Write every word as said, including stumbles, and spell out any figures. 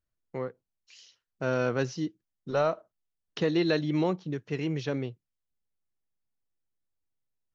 Ouais. Euh, vas-y. Là, quel est l'aliment qui ne périme jamais?